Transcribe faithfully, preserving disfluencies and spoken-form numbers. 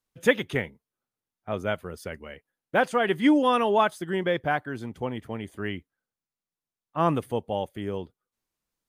Ticket King. How's that for a segue? That's right. If you want to watch the Green Bay Packers in twenty twenty-three on the football field,